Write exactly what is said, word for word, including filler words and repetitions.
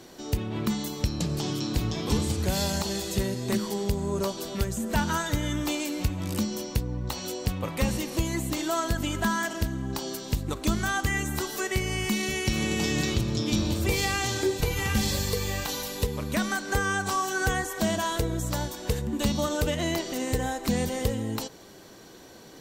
Buscarte, te juro, no está en mí, porque es difícil olvidar lo que una vez sufrí. Infiel, porque ha matado la esperanza de volver a querer.